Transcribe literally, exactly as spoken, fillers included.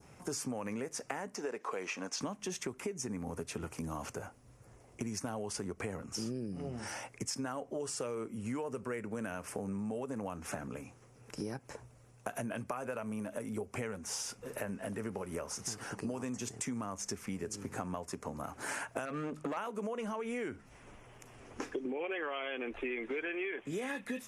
This morning, let's add to that equation. It's not just your kids anymore that you're looking after. It is now also your parents. Mm. Mm. It's now also you are the breadwinner for more than one family. Yep. And, and by that I mean uh, your parents and, and everybody else. It's more than just two mouths to feed. It's mm. become multiple now. Um, Lyle, good morning. How are you? Good morning, Ryan and team. Good, and you? Yeah, good.